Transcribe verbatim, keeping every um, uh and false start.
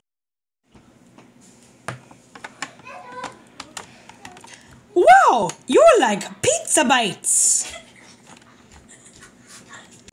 Wow, you're like pizza bites.